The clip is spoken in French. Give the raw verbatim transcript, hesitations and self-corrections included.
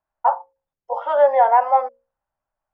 pour soutenir l'amendement